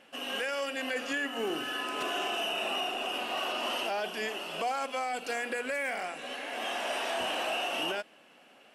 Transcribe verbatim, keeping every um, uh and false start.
Leo nimejibu ati baba ataendelea